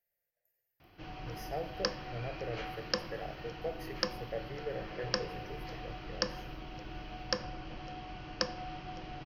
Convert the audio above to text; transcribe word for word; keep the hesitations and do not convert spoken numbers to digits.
Il salto non ha però l'effetto sperato e Toxic sopravvive rompendo il giusto qualche osso.